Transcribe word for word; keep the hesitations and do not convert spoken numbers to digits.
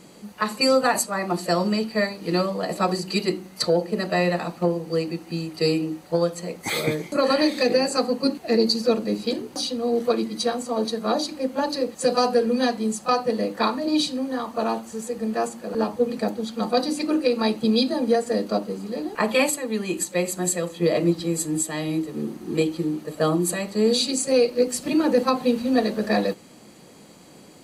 I feel that's why I'm a filmmaker, you know. Like if I was good at talking about it, I probably would be doing politics or... Probabil că de s-a făcut regizor de film și nu politician sau altceva și că îi place să vadă lumea din spatele camerei și nu neapărat să se gândească la public atunci când o face. Sigur că e mai timidă în viața de toate zilele. I guess I really express myself through images and sound and making the films I do. Și se exprimă de fapt prin filmele pe care le